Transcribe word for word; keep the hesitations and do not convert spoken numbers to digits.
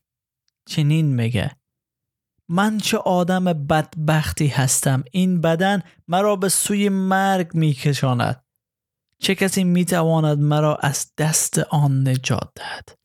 چنین میگه: من چه آدم بدبختی هستم، این بدن مرا به سوی مرگ میکشاند. چه کسی میتواند مرا از دست آن نجات دهد؟